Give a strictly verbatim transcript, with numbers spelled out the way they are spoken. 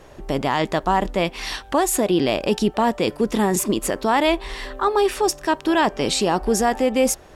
Pe de altă parte, păsările echipate cu transmițătoare au mai fost capturate și acuzate de